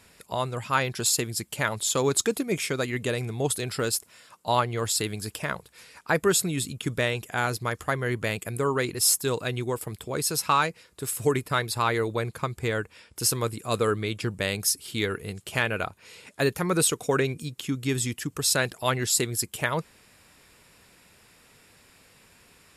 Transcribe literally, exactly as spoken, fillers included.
on their high interest savings account. So it's good to make sure that you're getting the most interest on your savings account. I personally use E Q Bank as my primary bank, and their rate is still anywhere from twice as high to forty times higher when compared to some of the other major banks here in Canada. At the time of this recording, E Q gives you two percent on your savings account.